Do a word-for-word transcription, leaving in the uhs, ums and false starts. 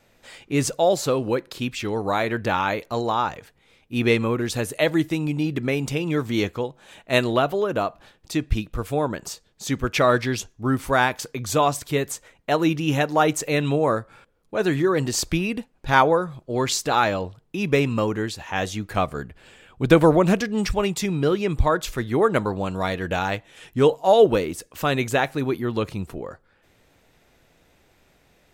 is also what keeps your ride or die alive. eBay Motors has everything you need to maintain your vehicle and level it up to peak performance. Superchargers, roof racks, exhaust kits, L E D headlights, and more. Whether you're into speed, power, or style, eBay Motors has you covered. With over one hundred twenty-two million parts for your number one ride or die, you'll always find exactly what you're looking for.